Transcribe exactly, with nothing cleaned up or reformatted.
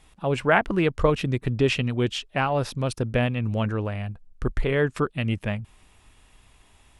I was rapidly approaching the condition in which Alice must have been in Wonderland, prepared for anything.